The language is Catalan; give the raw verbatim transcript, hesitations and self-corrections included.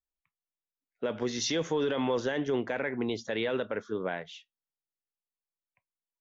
La posició fou durant molts anys un càrrec ministerial de perfil baix.